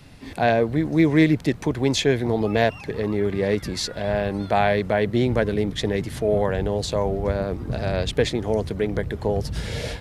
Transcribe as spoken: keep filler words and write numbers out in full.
Uh, we, we really did put windsurfing on the map in the early eighties, and by, by being by the Olympics in eighty-four and also um, uh, especially in Holland to bring back the gold,